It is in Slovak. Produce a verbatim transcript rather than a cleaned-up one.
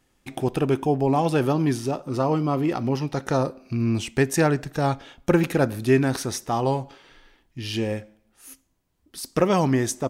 quarterbackov bol naozaj veľmi zaujímavý a možno taká špecialitka. Prvýkrát v dejinách sa stalo, že z prvého miesta